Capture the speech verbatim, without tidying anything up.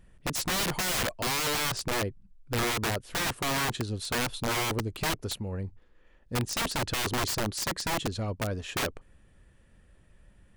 It snowed hard all last night. There were about three or four inches of soft snow over the camp this morning, and Simpson tells me some six inches out by the ship.